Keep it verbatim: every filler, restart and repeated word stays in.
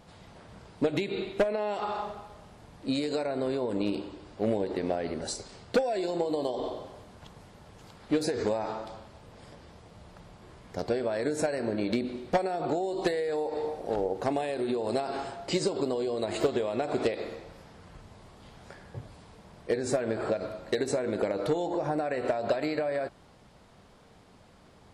まあ、立派な家柄のように思えてまいります。とはいうものの、ヨセフは例えばエルサレムに立派な豪邸を構えるような貴族のような人ではなくて、エルサレムから、エルサレムから遠く離れたガリラヤ